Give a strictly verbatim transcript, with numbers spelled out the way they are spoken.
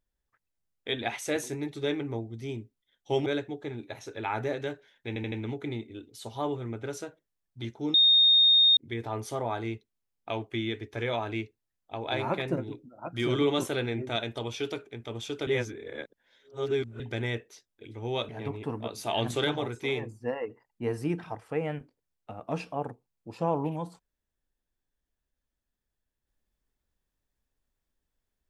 الاحساس ان انتوا دايما موجودين. هو بالك ممكن الإحس... العداء ده، لان ان ممكن ي- صحابه في المدرسه بيكون بيتعنصروا عليه، او بي... بيتريقوا عليه، او ايا بالعكس يا كان. دكتور، بالعكس يا بيقولوا له دكتور مثلا انت انت بشرتك انت بشرتك ليه ز- البنات، اللي هو يا يعني دكتور ب... ب- انا مش عنصريه فاهم عنصريه مرتين. ازاي. يزيد حرفيا آه، اشقر وشعره لونه اصفر.